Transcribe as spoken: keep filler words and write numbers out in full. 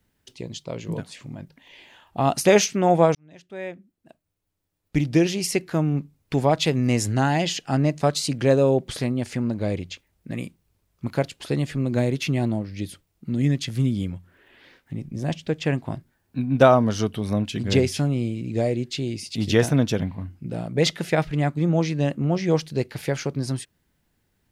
тия неща в живота да. си в момента. А, следващото много важно нещо е придържай се към това, че не знаеш, а не това, че си гледал последния филм на Гай Ричи. Нали, макар че последния филм на Гай Ричи няма много джуджицу, но иначе винаги има. Нали, не знаеш, че той е черен клан? Да, между другото знам, че и Джейсън и Гай Ричи и всички. И Джейсън е черен клан. Да, беше кафяв при някой, може и, да, може и още да е кафяв, защото не съм си.